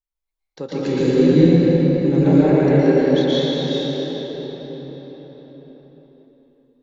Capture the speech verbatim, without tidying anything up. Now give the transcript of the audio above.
tot i que hi havia una gran varietat de preses.